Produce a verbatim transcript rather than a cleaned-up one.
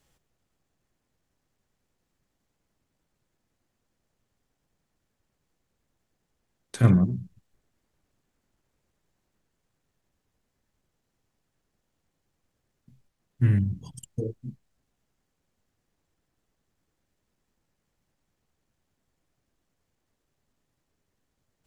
Tamam. Hmm.